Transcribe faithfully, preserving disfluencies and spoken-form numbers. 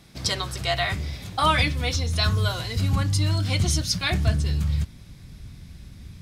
channel together. All our information is down below, and if you want to, hit the subscribe button.